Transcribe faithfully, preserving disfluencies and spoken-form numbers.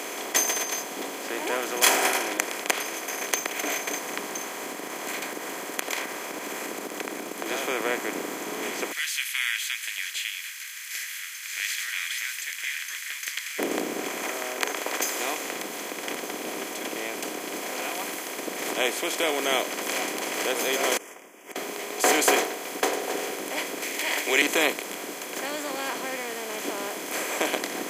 See, that was a long time ago. Just for the record, suppressive fire is something you achieve. Face around, you got two cans broken open? Uh, no. Two cans. That one? Hey, switch that one out. That's eight hundred. Susie, what do you think? That was a lot harder than I thought.